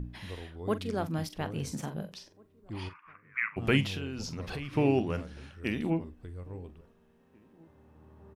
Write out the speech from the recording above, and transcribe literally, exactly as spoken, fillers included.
What do you love most about the eastern suburbs? The beaches and the people and... It,